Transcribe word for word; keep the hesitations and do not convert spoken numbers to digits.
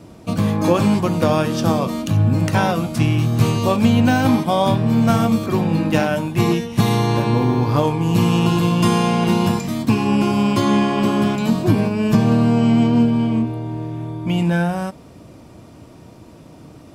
คนบนดอยชอบกินข้าวจีว่ามีน้ำหอมน้ำปรุงอย่างดีแต่หมู่เฮามีมีน้ำ